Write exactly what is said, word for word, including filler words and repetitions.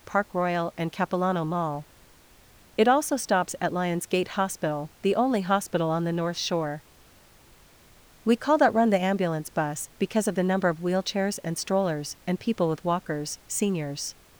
Park Royal and Capilano Mall. It also stops at Lions Gate Hospital, the only hospital on the North Shore. We call that run the ambulance bus because of the number of wheelchairs and strollers and people with walkers, seniors.